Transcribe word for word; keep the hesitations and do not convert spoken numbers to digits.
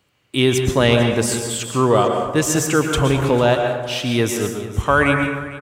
is playing this screw up. This sister of Toni Collette, she is a party